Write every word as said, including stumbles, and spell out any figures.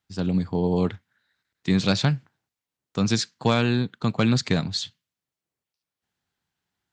Pues a lo mejor tienes razón. Entonces, ¿cuál, con cuál nos quedamos?